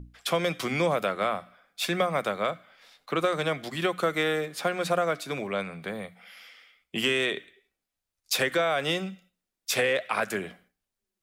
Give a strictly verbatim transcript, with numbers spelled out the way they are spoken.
처음엔 분노하다가 실망하다가 그러다가 그냥 무기력하게 삶을 살아갈지도 몰랐는데 이게 제가 아닌 제 아들,